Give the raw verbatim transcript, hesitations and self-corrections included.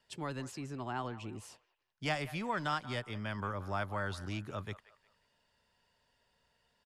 more than seasonal allergies. Yeah, if you are not yet a member of Livewire's League of